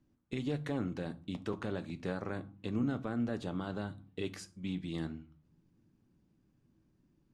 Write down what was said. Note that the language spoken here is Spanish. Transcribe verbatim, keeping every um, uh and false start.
Ella canta y toca la guitarra en una banda llamada Ex Vivian.